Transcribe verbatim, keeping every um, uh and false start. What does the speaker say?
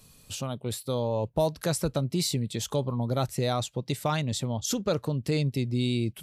persone questo podcast, tantissimi ci scoprono grazie a Spotify, noi siamo super contenti di